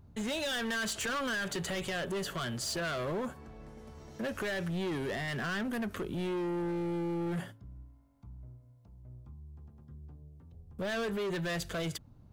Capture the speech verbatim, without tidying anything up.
I think I'm now strong enough to take out this one, so I'm gonna grab you and I'm gonna put you... Where would be the best place to